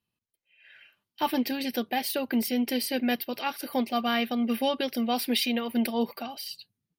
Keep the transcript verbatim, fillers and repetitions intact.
Af en toe zit er best ook een zin tussen met wat achtergrondlawaai van bijvoorbeeld een wasmachine of een droogkast.